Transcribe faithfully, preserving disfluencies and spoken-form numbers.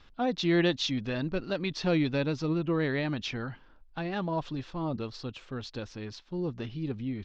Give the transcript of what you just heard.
I jeered at you then, but let me tell you that as a literary amateur I am awfully fond of such first essays, full of the heat of youth.